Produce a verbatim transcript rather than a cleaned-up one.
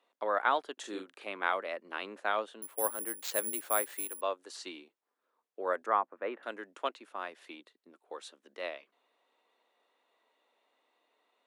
Our altitude came out at nine thousand four hundred seventy-five feet above the sea, or a drop of eight hundred twenty-five feet in the course of the day.